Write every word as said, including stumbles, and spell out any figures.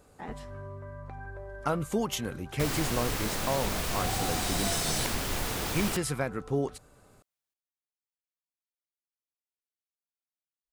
Unfortunately, cases like this aren't isolated incidents. Heaters have had reports